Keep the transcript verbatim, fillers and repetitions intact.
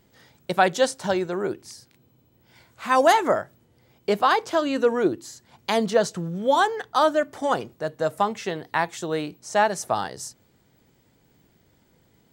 if I just tell you the roots. However, if I tell you the roots and just one other point that the function actually satisfies,